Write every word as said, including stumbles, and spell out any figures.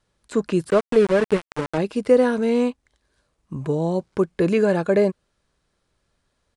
चुकीचो फ्लेवर घेतलो काय कितें रे हावें? बोब पडटली घराकडेन.